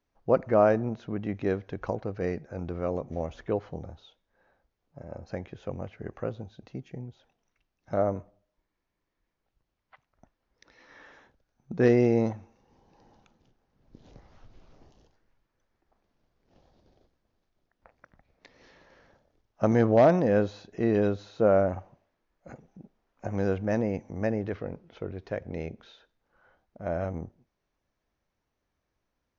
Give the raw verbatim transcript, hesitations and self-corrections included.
What guidance would you give to cultivate and develop more skillfulness? Uh, thank you so much for your presence and teachings. Um, the I mean, one is is uh, I mean, there's many many different sort of techniques. Um,